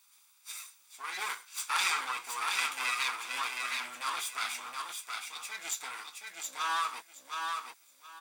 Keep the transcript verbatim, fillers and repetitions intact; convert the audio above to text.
Where are you? I am Michael. I am Michael. Another special. Another special. You're just gonna. You're just gonna love it. Love it.